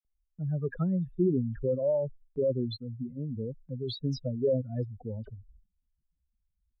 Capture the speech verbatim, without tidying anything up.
I have a kind feeling toward all brothers of the angle ever since I read Isaac Walton.